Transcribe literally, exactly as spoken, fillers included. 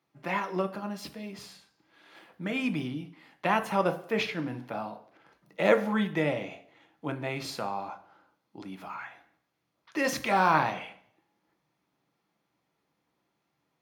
that look on his face? Maybe that's how the fishermen felt every day when they saw Levi. This guy.